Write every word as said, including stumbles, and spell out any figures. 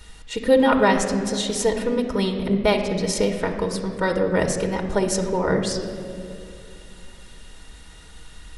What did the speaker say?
She could not rest until she sent for McLean and begged him to save Freckles from further risk in that place of horrors.